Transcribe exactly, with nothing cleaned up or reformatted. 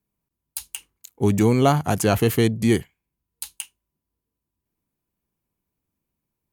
Òjò ńlá àti afẹ́fẹ́ díẹ̀.